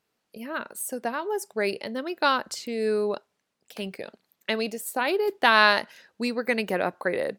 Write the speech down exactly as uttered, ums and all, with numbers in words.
Yeah, so that was great. And then we got to Cancun and we decided that we were going to get upgraded